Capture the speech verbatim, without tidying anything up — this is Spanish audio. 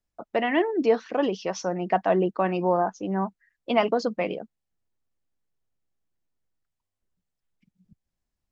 pero no en un Dios religioso, ni católico, ni Buda, sino en algo superior.